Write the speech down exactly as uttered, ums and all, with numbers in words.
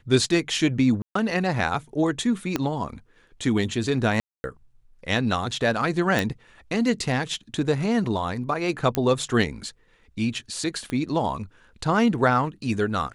The stick should be one and a half or two feet long, two inches in diameter, and notched at either end and attached to the hand line by a couple of strings, each six feet long, tied round either notch.